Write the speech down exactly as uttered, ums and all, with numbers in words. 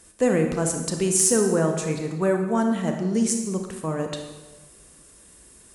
Very pleasant to be so well treated where one had least looked for it.